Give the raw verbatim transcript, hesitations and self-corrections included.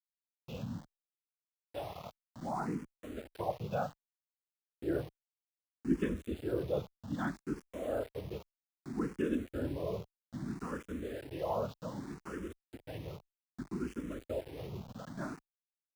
and uh, why and probably that here. We can see here that the axis are a bit wicked in terms of the direction they, they are, so we play with the kind of position myself a little bit like that.